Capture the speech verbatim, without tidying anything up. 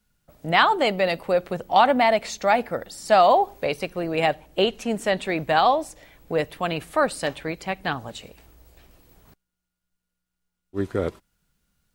Now they've been equipped with automatic strikers. So basically we have eighteenth century bells with twenty-first century technology. We've got